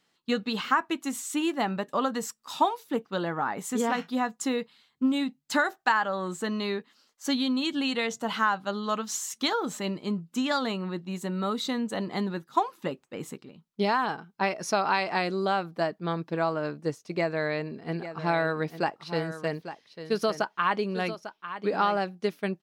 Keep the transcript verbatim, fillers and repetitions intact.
you'll be happy to see them, but all of this conflict will arise. It's yeah. like you have to new turf battles and new. So you need leaders that have a lot of skills in, in dealing with these emotions and, and with conflict, basically. Yeah. I so I, I love that Mom put all of this together and, and together her reflections. And, her and reflections she was also and adding, like, also adding we like, all have different